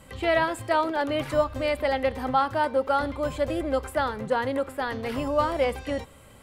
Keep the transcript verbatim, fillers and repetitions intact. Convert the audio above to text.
Shahraj town अमीर चौक में cylinder धमाका, दुकान को शदीद नुकसान, जानी नुकसान नहीं हुआ। रेस्क्यू